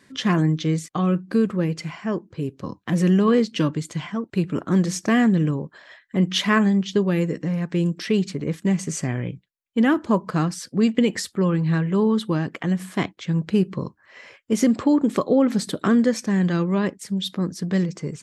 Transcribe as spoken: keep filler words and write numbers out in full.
Challenges are a good way to help people, as a lawyer's job is to help people understand the law and challenge the way that they are being treated if necessary. In our podcasts, we've been exploring how laws work and affect young people. It's important for all of us to understand our rights and responsibilities